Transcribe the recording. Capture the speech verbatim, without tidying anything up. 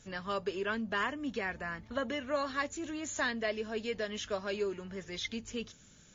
ها به ایران برمیگردن و به راحتی روی صندلی‌های دانشگاه‌های علوم پزشکی تک